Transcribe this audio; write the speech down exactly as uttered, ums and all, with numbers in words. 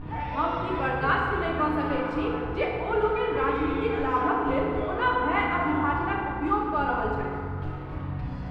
हम की बर्दाश्त नहीं कर सकै छी जे ओ लोग राजनीतिक लाभक लेल ओना भय आ विभाजनक उपयोग कर रहल छथि।